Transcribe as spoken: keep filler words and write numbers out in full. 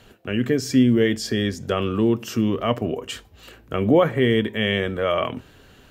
Now you can see where it says download to Apple Watch. Now go ahead and um,